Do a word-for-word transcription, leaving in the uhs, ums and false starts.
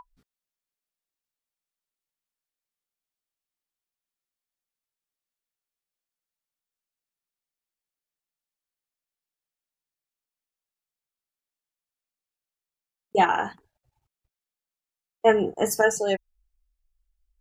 Yeah. And especially